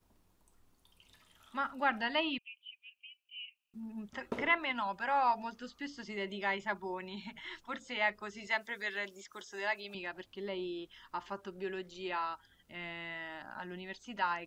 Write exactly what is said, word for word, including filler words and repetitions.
Ma guarda, lei principalmente, mm, t- creme no, però molto spesso si dedica ai saponi. Forse è così sempre per il discorso della chimica, perché lei ha fatto biologia eh, all'università e